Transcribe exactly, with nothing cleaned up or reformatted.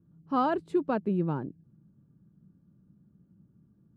ہار چھُ پتہٕ یِوان۔